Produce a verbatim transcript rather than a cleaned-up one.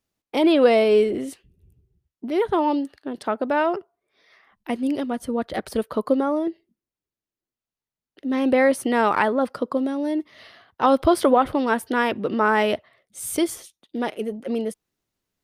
Anyways, that's all I'm gonna talk about. I think I'm about to watch an episode of CoComelon. Am I embarrassed? No, I love CoComelon. I was supposed to watch one last night, but my sis my I mean, this